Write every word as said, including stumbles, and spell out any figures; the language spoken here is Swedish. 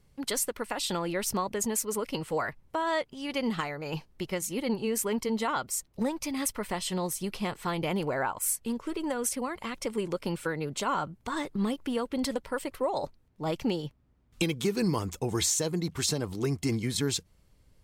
Just the professional your small business was looking for. But you didn't hire me because you didn't use LinkedIn Jobs. LinkedIn has professionals you can't find anywhere else, including those who aren't actively looking for a new job but might be open to the perfect role, like me. In a given month, over seventy percent of LinkedIn users